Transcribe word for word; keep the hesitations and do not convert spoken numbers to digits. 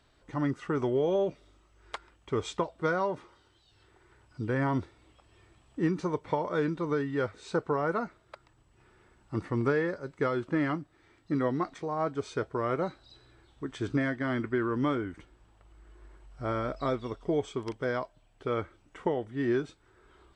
coming through the wall to a stop valve and down into the pot, into the uh, separator, and from there it goes down into a much larger separator, which is now going to be removed. Uh, over the course of about uh, twelve years,